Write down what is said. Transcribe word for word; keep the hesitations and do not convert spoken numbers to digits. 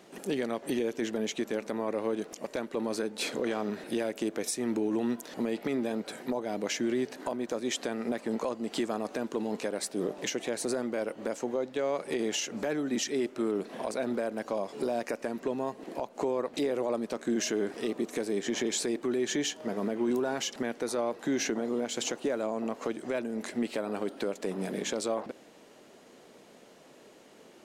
Igen, a ígéretésben is kitértem arra, hogy a templom az egy olyan jelkép, egy szimbólum, amelyik mindent magába sűrít, amit az Isten nekünk adni kíván a templomon keresztül. És hogyha ezt az ember befogadja, és belül is épül az embernek a lelke temploma, akkor ér valamit a külső építkezés is, és szépülés is, meg a megújulás, mert ez a külső megújulás ez csak jele annak, hogy velünk mi kellene, hogy történjen. És ez a